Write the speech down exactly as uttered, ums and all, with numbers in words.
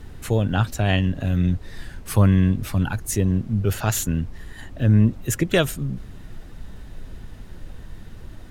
Vor- und Nachteilen ähm, von, von Aktien befassen. Ähm, es gibt ja